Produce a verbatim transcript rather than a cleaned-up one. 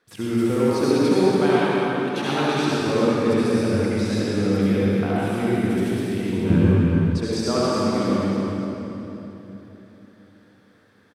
Through those that we talk about the challenges of growing business and like you said earlier, about three hundred fifty people there. So it started